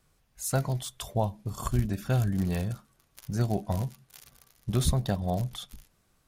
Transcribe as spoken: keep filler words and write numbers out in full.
cinquante-trois rue des Frères Lumière, zéro un, deux cent quarante